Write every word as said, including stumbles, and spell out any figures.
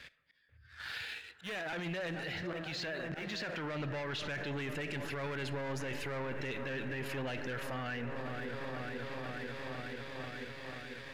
Yeah, I mean, and like you said, they just have to run the ball respectively. If they can throw it as well as they throw it, they they, they feel like they're fine.